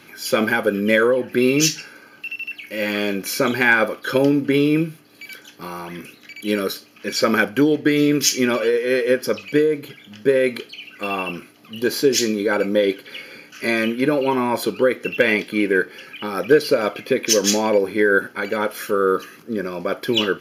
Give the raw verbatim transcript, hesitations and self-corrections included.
Some have a narrow beam, and some have a cone beam. Um, you know, some have dual beams. You know, it, it's a big, big um, decision you got to make, and you don't want to also break the bank either. Uh, this uh, particular model here, I got for you know about two hundred